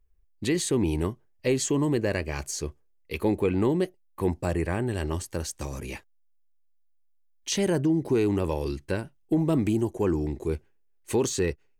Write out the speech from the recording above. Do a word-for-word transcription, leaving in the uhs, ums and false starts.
Gelsomino è il suo nome da ragazzo e con quel nome comparirà nella nostra storia. C'era dunque una volta un bambino qualunque, forse